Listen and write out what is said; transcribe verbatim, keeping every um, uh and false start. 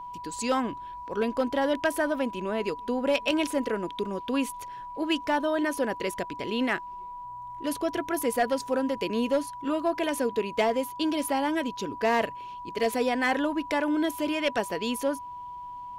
institución, por lo encontrado el pasado veintinueve de octubre en el centro nocturno Twist, ubicado en la zona tres capitalina. Los cuatro procesados fueron detenidos luego que las autoridades ingresaran a dicho lugar y tras allanarlo ubicaron una serie de pasadizos